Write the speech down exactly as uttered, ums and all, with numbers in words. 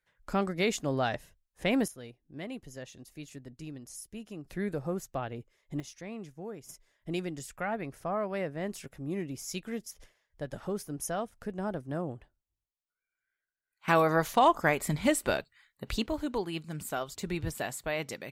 Congregational life. Famously, many possessions featured the demon speaking through the host body in a strange voice, and even describing faraway events or community secrets that the host himself could not have known. However, Falk writes in his book, the people who believe themselves to be possessed by a Dybbuk